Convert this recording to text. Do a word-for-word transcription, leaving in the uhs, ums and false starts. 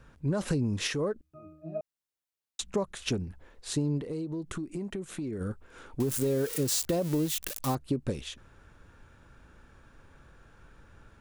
Nothing short of destruction seemed able to interfere with their established occupation.